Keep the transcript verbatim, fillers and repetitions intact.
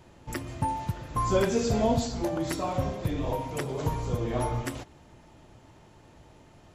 So it's a small school. We started in October, so we have